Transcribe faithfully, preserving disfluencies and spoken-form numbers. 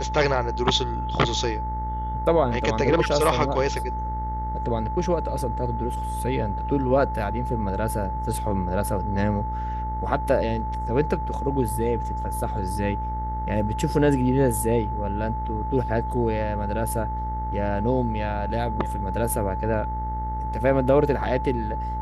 تستغنى عن الدروس الخصوصيه. طبعا يعني كانت تجربه بصراحه كويسه جدا. انت ما عندكوش وقت اصلا تاخدوا دروس خصوصيه، انت طول الوقت قاعدين في المدرسه، تصحوا من المدرسه وتناموا. وحتى يعني طب انتوا بتخرجوا ازاي؟ بتتفسحوا ازاي؟ يعني بتشوفوا ناس جديده ازاي؟ ولا انتوا طول حياتكم يا مدرسه يا نوم يا لعب في المدرسه بعد كده؟ انت فاهم دورة الحياه